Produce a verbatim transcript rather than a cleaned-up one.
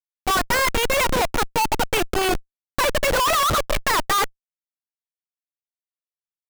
ก่อนหน้านี้ก็ยังเห็นทำตัวปกติดีใครจะไปรู้หรอว่าเขาเป็นแบบนั้น